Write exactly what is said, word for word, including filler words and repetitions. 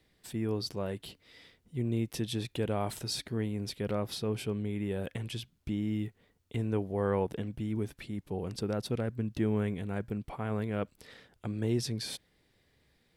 feels like you need to just get off the screens, get off social media, and just be in the world and be with people. And so that's what I've been doing, and I've been piling up amazing st-